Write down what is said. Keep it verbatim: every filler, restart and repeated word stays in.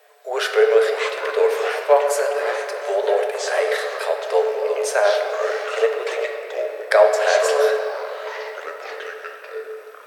Ursprünglich in Dübendorf aufgewachsen, heute Wohnort in Eich, Kanton Luzern. Philipp Udlinger, ganz herzlich